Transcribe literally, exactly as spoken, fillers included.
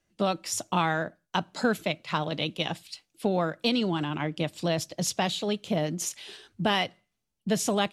Books are a perfect holiday gift for anyone on our gift list, especially kids. But the selection